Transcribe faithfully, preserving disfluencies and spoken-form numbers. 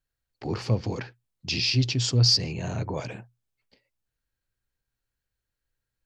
Por favor, digite sua senha agora.